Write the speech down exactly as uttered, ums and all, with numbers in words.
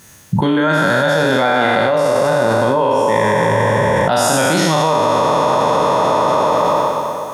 كل مثلا المثل اللي بعديها خلاص خلاص يعني اصل مفيش مفر